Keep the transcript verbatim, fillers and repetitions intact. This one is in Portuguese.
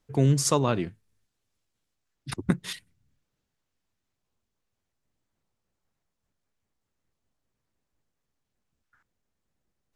com um salário.